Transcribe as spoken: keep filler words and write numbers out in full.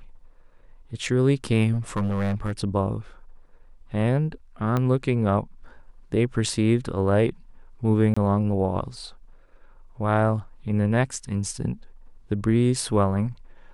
It surely came from the ramparts above, and, on looking up, they perceived a light moving along the walls, while, in the next instant, the breeze swelling,